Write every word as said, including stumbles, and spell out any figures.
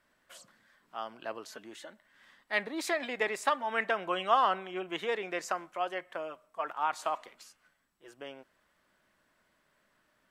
um, level solution. And recently there is some momentum going on. You will be hearing there is some project uh, called R sockets is being